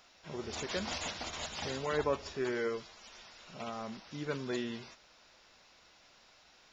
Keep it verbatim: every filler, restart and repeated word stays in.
over the chicken, and we're able to um, evenly